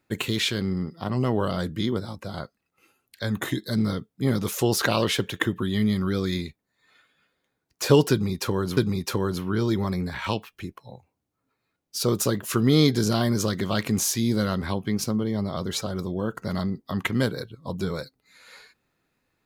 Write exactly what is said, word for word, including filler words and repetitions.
vacation. I don't know where I'd be without that. And, and the, you know, the full scholarship to Cooper Union really tilted me towards, me towards really wanting to help people. So it's like, for me, design is like, if I can see that I'm helping somebody on the other side of the work, then I'm, I'm committed. I'll do it.